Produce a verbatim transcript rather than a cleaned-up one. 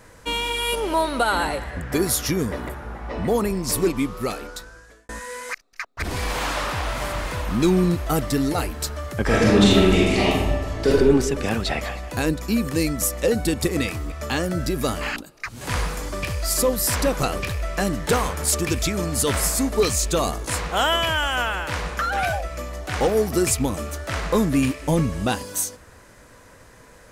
Mumbai. This June, mornings will be bright. Noon a delight. अगर तुम मुझे देख रहे हैं, तो तुम्हें मुझसे प्यार हो जाएगा. And evenings entertaining and divine. So step out and dance to the tunes of superstars. Ah! All this month, only on Max.